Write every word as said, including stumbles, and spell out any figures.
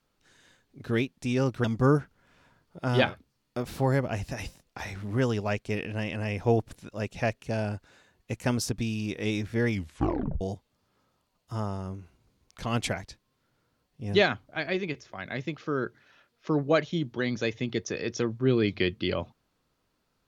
great deal. Number, uh, yeah. for him. I, th- I really like it, and I and I hope that, like heck, uh, it comes to be a very valuable um, contract. You know? Yeah, I, I think it's fine. I think for for what he brings, I think it's a it's a really good deal.